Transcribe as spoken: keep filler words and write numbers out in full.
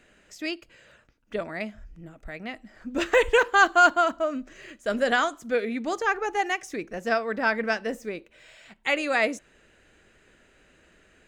next week. Don't worry, I'm not pregnant, but um, something else. But we'll talk about that next week. That's not what we're talking about this week. Anyways.